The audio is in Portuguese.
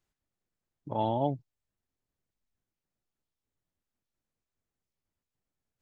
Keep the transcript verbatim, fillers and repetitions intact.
Bom.